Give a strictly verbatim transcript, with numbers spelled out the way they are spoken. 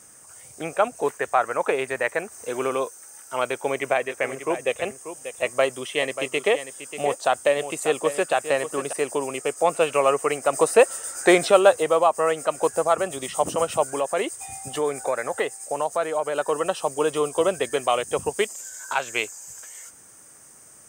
Income করতে পারবেন। ওকে, এই যে দেখেন এগুলো হলো আমাদের কমিটি ভাইদের পেমেন্ট প্রুফ। দেখেন এক ভাই দুশো এনএফটি থেকে মোট চারটা এনএফটি সেল করছে, চারটা এনএফটি উনি সেল করে উনি প্রায় পঞ্চাশ ডলার উপর ইনকাম করছে। তো ইনশাল্লাহ এভাবে আপনারা ইনকাম করতে পারবেন যদি সবসময় সবগুলো অফারই জয়েন করেন। ওকে, কোনো অফারই অবহেলা করবেন না, সবগুলো জয়েন করবেন, দেখবেন ভালো একটা প্রফিট আসবে।